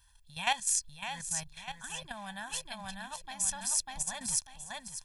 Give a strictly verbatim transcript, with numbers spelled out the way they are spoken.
Yes, yes, yes. I know enough. I know enough. I can help myself splendid, splendid.